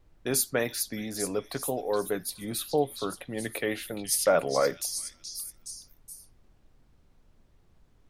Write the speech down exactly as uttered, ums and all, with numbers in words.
This makes these elliptical orbits useful for communications satellites.